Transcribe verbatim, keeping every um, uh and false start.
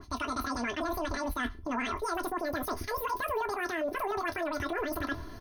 they've got their best idea in mind. I've never seen like an Irish star in a while. Yeah, like just walking down the street. And this is, it sounds a little bit like, um, sounds a little bit like flying away, like,